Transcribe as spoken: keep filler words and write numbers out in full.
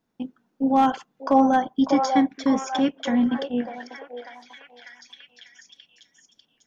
Waft Gola each attempt to escape during the cave.